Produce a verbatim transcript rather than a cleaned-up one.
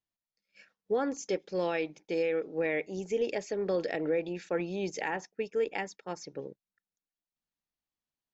Once deployed, they were easily assembled and ready for use as quickly as possible.